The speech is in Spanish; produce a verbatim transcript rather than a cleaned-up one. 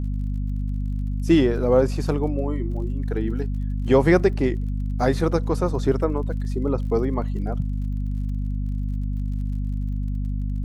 Sí, la verdad sí es algo muy, muy increíble. Yo fíjate que hay ciertas cosas o ciertas notas que sí me las puedo imaginar.